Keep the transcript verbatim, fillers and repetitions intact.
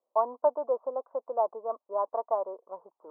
ഒൻപത് ദശലക്ഷത്തിലധികം യാത്രക്കാരെ വഹിച്ചു.